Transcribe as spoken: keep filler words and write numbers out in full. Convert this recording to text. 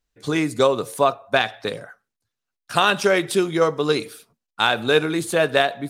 please go the fuck back there. Contrary to your belief, I've literally said that before.